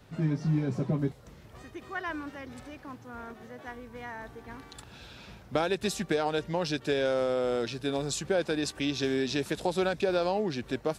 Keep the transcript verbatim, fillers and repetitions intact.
C'était quoi la mentalité quand euh, vous êtes arrivé à Pékin? Bah, elle était super, honnêtement, j'étais euh, j'étais dans un super état d'esprit. J'ai fait trois Olympiades avant où j'étais pas